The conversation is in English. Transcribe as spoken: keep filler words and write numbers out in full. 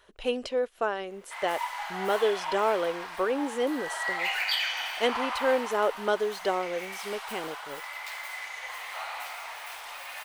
Painter finds that Mother's Darling brings in the stuff, and he turns out Mother's Darling's mechanical.